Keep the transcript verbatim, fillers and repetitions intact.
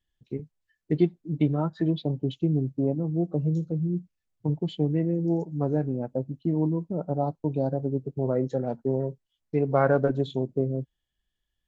के। लेकिन दिमाग से जो संतुष्टि मिलती है ना, वो कहीं ना कहीं उनको सोने में वो मजा नहीं आता, क्योंकि वो लोग ना रात को ग्यारह बजे तक मोबाइल चलाते हैं, फिर बारह बजे सोते हैं।